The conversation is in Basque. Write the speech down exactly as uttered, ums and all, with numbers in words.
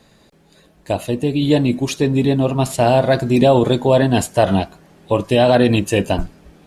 Kafetegian ikusten diren horma zaharrak dira aurrekoaren aztarnak, Ortegaren hitzetan.